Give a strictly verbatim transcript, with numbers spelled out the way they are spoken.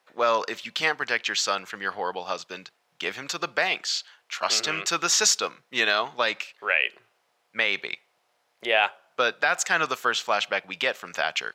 Well, if you can't protect your son from your horrible husband, give him to the banks. Trust mm-hmm. him to the system, you know? Like, right. maybe. Yeah. But that's kind of the first flashback we get from Thatcher.